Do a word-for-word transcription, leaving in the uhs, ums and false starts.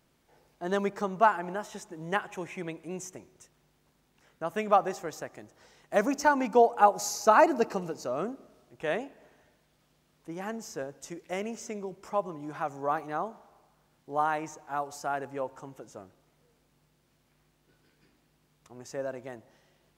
And then we come back. I mean, that's just the natural human instinct. Now think about this for a second. Every time we go outside of the comfort zone, okay, the answer to any single problem you have right now lies outside of your comfort zone. I'm going to say that again.